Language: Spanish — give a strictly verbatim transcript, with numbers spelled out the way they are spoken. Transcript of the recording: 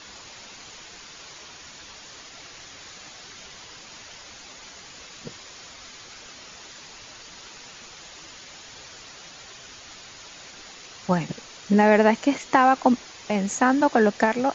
Bueno, la verdad es que estaba com- pensando colocarlo